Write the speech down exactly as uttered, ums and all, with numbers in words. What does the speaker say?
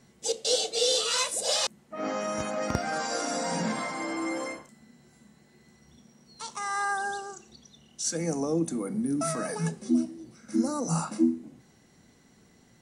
Say hello to a new friend. Lala.